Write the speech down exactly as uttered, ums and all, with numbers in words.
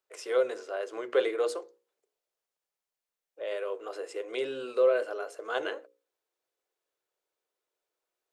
acciones, o sea, es muy peligroso. Pero, no sé, cien mil dólares a la semana.